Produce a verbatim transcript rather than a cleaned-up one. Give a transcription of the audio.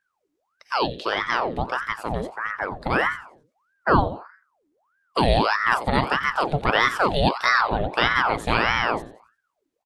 Hay que hallar pocas personas involucradas. Es bastante tiempo para eso, bien, involucradas.